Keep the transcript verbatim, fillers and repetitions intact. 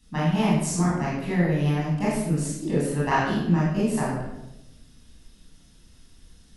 My hands smart like fury, and I guess the mosquitoes have about eaten my face up.